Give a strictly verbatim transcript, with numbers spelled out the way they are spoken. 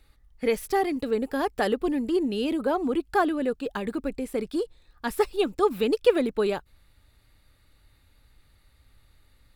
Restaurant వెనుక తలుపు నుండి నేరుగా మురిక్కాలువలోకి అడుగుపెట్టేసరికి అసహ్యంతో వెనక్కి వెళ్లిపోయా.